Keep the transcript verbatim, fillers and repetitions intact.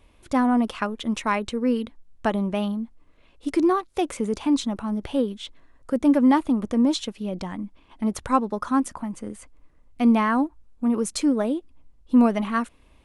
down on a couch and tried to read, but in vain. He could not fix his attention upon the page, could think of nothing but the mischief he had done, and its probable consequences. And now, when it was too late, he more than half